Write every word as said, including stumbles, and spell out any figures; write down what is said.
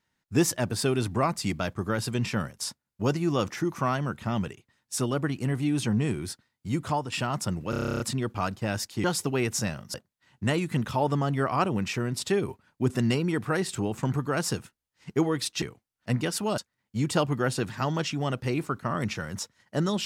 This episode is brought to you by Progressive Insurance. Whether you love true crime or comedy, celebrity interviews or news, you call the shots on what's in your podcast queue. Just the way it sounds. Now you can call them on your auto insurance too with the Name Your Price tool from Progressive. It works too. And guess what? You tell Progressive how much you want to pay for car insurance, and they'll